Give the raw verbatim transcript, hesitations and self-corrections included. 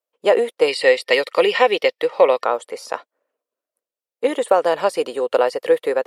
ja yhteisöistä, jotka oli hävitetty holokaustissa. Yhdysvaltain hasidijuutalaiset ryhtyivät